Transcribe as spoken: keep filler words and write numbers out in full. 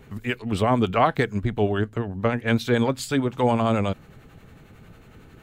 it was on the docket and people were, were and saying, let's see what's going on in a